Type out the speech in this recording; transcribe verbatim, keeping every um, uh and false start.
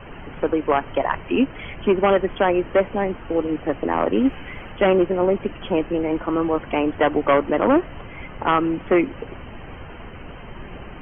for Live Life Get Active. She's one of Australia's best-known sporting personalities. Jane is an Olympic champion and Commonwealth Games double gold medalist. Um, so